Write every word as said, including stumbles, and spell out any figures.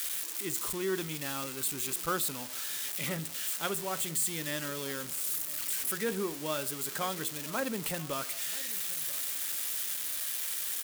is clear to me now that this was just personal. And I was watching C N N earlier. I forget who it was. It was a congressman. It might have been Ken Buck.